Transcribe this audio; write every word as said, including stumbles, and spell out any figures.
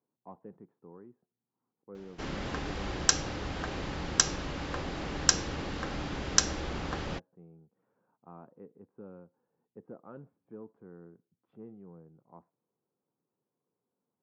authentic stories. Uh, it, it's a it's an unfiltered, genuine, authentic